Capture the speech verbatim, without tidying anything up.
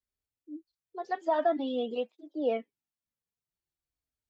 मतलब ज़्यादा नहीं है ये, ठीक ही है।